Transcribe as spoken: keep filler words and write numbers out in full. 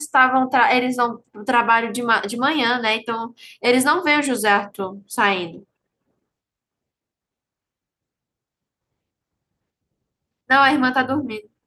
estavam, tra- eles não trabalham de, ma- de manhã, né? Então, eles não veem o José Arthur saindo. Não, a irmã tá dormindo.